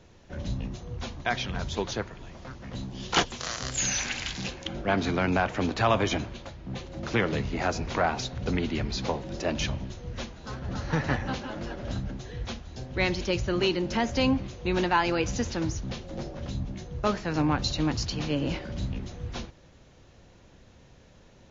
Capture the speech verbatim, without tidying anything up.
Action Lab sold separately. Ramsey learned that from the television. Clearly, he hasn't grasped the medium's full potential. Ramsey takes the lead in testing, Newman evaluates systems. Both of them watch too much T V.